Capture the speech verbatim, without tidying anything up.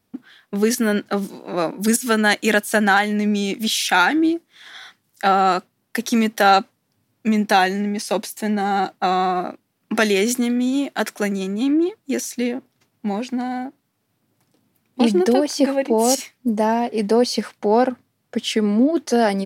вызвано, вызвано иррациональными вещами, какими-то ментальными, собственно, болезнями, отклонениями, если можно, можно и так до сих говорить. Пор, да, и до сих пор почему-то они